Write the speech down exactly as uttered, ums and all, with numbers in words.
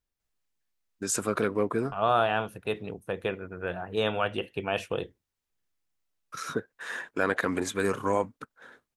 لسه فاكرك بقى وكده. اه يا عم فاكرني وفاكر ايام، وقعد يحكي معايا شويه. لا انا كان بالنسبه لي الرعب